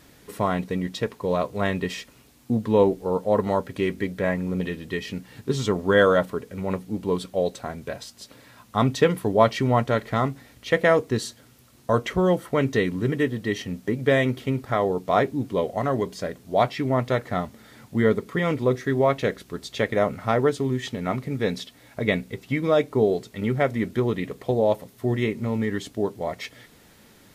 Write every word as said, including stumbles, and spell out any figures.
find than your typical outlandish Hublot or Audemars Piguet Big Bang Limited Edition. This is a rare effort and one of Hublot's all-time bests. I'm Tim for Watch You Want dot com. Check out this Arturo Fuente Limited Edition Big Bang King Power by Hublot on our website, Watch You Want dot com. We are the pre-owned luxury watch experts. Check it out in high resolution, and I'm convinced, again, if you like gold and you have the ability to pull off a forty-eight millimeter sport watch,